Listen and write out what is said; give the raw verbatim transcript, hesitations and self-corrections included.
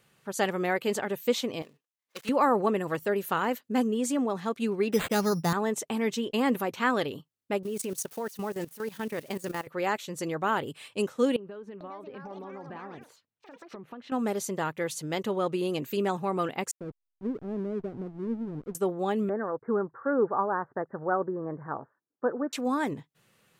percent of Americans are deficient in. If you are a woman over thirty-five, magnesium will help you rediscover balance, energy, and vitality. Magnesium supports more than three hundred enzymatic reactions in your body, including those involved in hormonal balance. From functional medicine doctors to mental well-being and female hormone experts, we all know that magnesium is the one mineral to improve all aspects of well-being and health. But which one?